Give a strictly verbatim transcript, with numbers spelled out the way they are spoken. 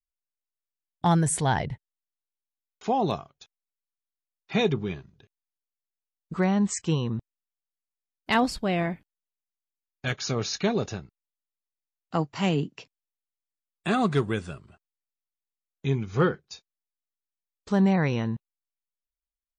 On the slide. Fallout. Headwind. Grand scheme. Elsewhere. Exoskeleton. Opaque. Algorithm. Invert. Planarian.